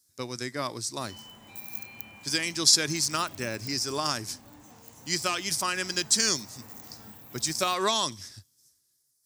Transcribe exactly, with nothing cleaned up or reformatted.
But what they got was life. Because the angel said, he's not dead, he is alive. You thought you'd find him in the tomb, but you thought wrong.